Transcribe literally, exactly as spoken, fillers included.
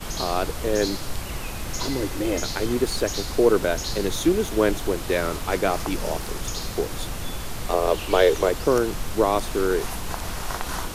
pod, and I'm like, man, I need a second quarterback. And as soon as Wentz went down, I got the offers, of course. Uh, my my current roster